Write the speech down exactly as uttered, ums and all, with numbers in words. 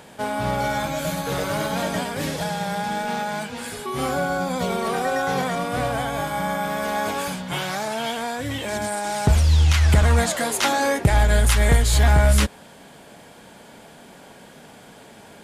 Gotta rush cause I got a vision.